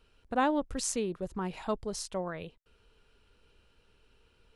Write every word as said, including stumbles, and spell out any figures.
But I will proceed with my hopeless story.